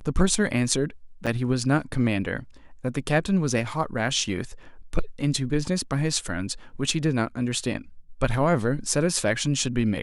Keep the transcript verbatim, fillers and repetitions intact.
The purser answered that he was not commander, that the captain was a hot rash youth, put into business by his friends, which he did not understand. But however, satisfaction should be made.